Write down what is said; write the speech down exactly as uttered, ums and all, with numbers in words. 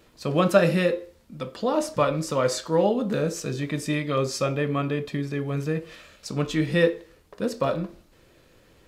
So once I hit the plus button, so I scroll with this, as you can see it goes Sunday, Monday, Tuesday, Wednesday. So once you hit this button,